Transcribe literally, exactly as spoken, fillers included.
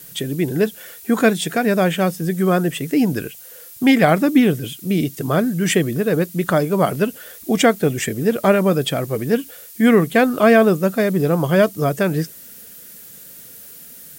içeri binilir. Yukarı çıkar ya da aşağı sizi güvenli bir şekilde indirir. Milyarda birdir. Bir ihtimal düşebilir. Evet, bir kaygı vardır. Uçak da düşebilir. Araba da çarpabilir. Yürürken ayağınız da kayabilir ama hayat zaten risk.